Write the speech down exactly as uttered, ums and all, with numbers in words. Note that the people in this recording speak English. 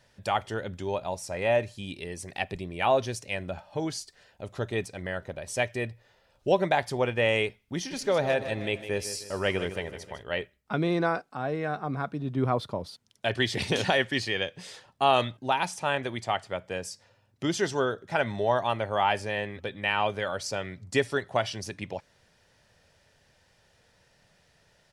Doctor Abdul El-Sayed. He is an epidemiologist and the host of Crooked's America Dissected. Welcome back to What a Day. We should just go ahead and make this a regular thing at this point, right? I mean, I, I, uh, I'm happy to do house calls. I appreciate it. I appreciate it. Um, last time that we talked about this, boosters were kind of more on the horizon, but now there are some different questions that people